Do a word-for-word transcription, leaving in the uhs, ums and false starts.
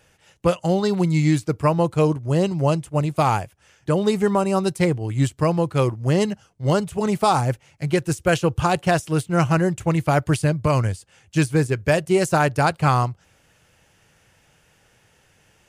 but only when you use the promo code W I N one twenty-five. Don't leave your money on the table. Use promo code W I N one twenty-five and get the special podcast listener one hundred twenty-five percent bonus. Just visit bet D S I dot com.